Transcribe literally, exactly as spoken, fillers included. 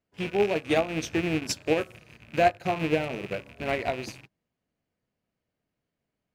people like yelling and screaming in sport, that calmed me down a little bit. And I, I was